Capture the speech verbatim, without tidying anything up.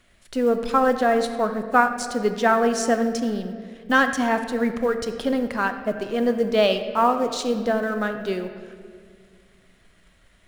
to apologize for her thoughts to the Jolly Seventeen, not to have to report to Kennicott at the end of the day all that she had done or might do.